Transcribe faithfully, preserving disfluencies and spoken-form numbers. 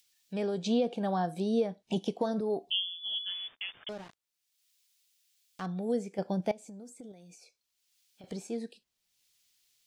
melodia que não havia e que quando a música acontece no silêncio. É preciso que